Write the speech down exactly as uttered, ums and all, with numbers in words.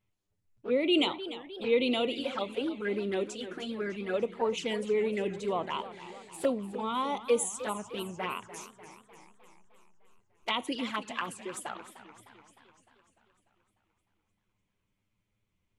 We already know. We already know to eat healthy. We already know to eat clean. We already know to portions. We already know to do all that. So what is stopping that? That's what you have to ask yourself.